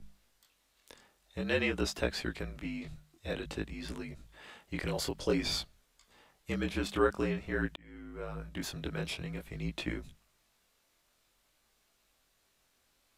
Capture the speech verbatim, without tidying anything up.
And any of this text here can be edited easily. You can also place images directly in here to uh, do some dimensioning if you need to.